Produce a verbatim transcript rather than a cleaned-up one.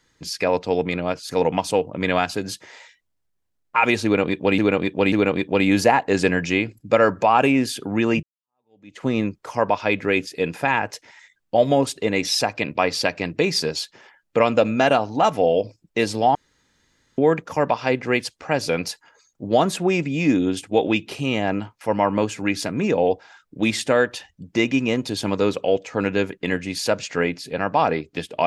skeletal amino acids, skeletal muscle amino acids. Obviously, we don't, what do you, what do you, what do you, what do you use that as energy? But our bodies really toggle between carbohydrates and fat almost in a second by second basis. But on the meta level, as long as stored carbohydrates present, once we've used what we can from our most recent meal, we start digging into some of those alternative energy substrates in our body, just